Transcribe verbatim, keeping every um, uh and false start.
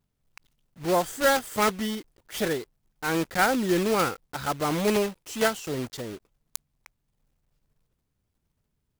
Borɔfrɛ fa bi twere ankaa mmienu a ahabammono tua so nkyɛn.